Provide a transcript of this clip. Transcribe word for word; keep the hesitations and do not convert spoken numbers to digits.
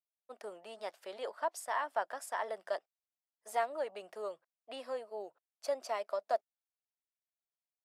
thường đi nhặt phế liệu khắp xã và các xã lân cận. Dáng người bình thường, đi hơi gù, chân trái có tật.